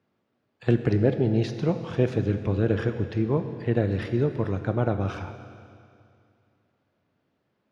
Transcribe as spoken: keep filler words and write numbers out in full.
El primer ministro, jefe del poder ejecutivo, era elegido por la cámara baja.